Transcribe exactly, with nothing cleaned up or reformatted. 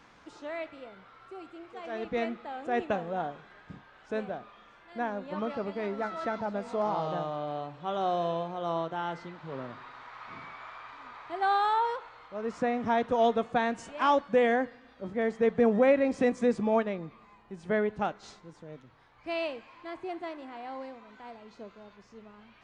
十二点就已经在那边等在等了，真的。那我们可不可以让向他们说好的？呃 ，Hello Hello， 大家辛苦了。Hello。Well, they're saying hi to all the fans yeah. out there. Of course, they've been waiting since this morning. It's very touched. That's right. Okay， 那现在你还要为我们带来一首歌，不是吗？